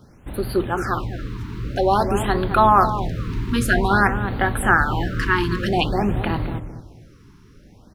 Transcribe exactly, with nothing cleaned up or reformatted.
สุดๆแล้วค่ะแต่ว่าดิฉันก็ไม่สามารถรักษาใครในแผนกได้เหมือนกัน